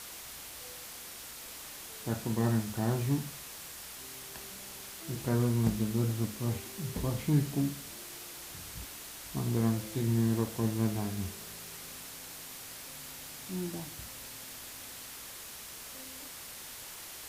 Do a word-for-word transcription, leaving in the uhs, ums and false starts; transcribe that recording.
Така барем кажу и kada imate brzo pošiljku, onda vam stigne u roku od dva dana. Da.